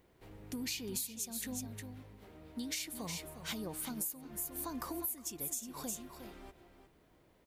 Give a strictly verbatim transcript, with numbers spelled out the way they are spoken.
都市喧嚣中，您是否还有放松、放空自己的机会？